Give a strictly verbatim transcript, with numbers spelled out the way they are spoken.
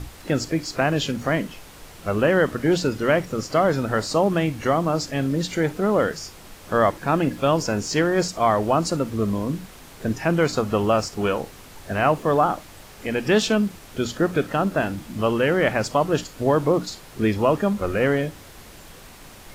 She can speak Spanish and French. Valeria produces, directs, and stars in her soulmate dramas and mystery thrillers. Her upcoming films and series are Once on a Blue Moon, Contenders of the Lust Will, and Hell for Love. In addition to scripted content, Valeria has published four books. Please welcome Valeria